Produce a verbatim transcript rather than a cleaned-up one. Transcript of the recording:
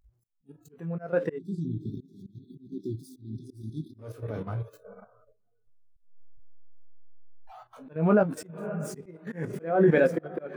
Yo, yo tengo una R T X y no es súper mal. Tenemos la sí, pruébalo y verás que no te va a